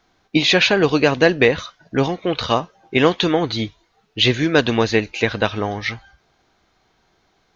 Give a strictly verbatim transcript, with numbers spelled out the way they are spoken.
Il chercha le regard d'Albert, le rencontra, et lentement dit: — J'ai vu mademoiselle Claire d'Arlange.